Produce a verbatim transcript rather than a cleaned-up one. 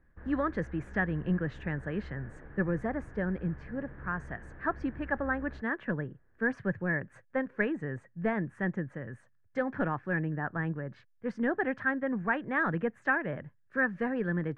You won't just be studying English translations. The Rosetta Stone intuitive process helps you pick up a language naturally, first with words, then phrases, then sentences. Don't put off learning that language. There's no better time than right now to get started. For a very limited